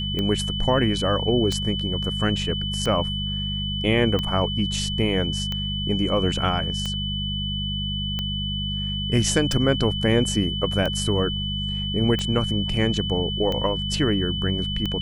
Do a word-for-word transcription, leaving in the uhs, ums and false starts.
in which the parties are always thinking of the friendship itself and of how each stands in the other's eyes. A sentimental fancy of that sort, in which nothing tangible or ulterior brings people